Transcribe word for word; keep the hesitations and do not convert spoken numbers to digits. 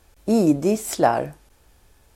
idisslar